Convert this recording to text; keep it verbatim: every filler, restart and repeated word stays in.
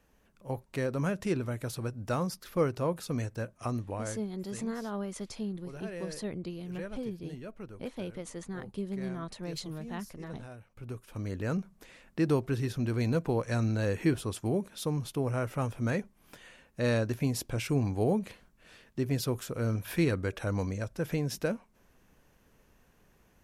Och eh, de här tillverkas av ett danskt företag som heter Unwired Things. Is not always attained with equal certainty and rapidity if APIS is not given an alteration with Aconite. Den här produktfamiljen, det är då precis som du var inne på en eh, hushållsvåg som står här framför mig. Eh, det finns personvåg. Det finns också en febertermometer finns det.